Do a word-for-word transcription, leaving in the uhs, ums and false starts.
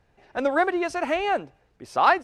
And the remedy is at hand. Besides